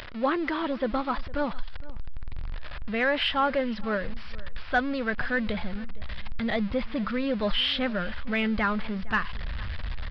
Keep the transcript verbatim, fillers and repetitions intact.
One god is above us both. Vereshchagan's words suddenly recurred to him, and a disagreeable shiver ran down his back.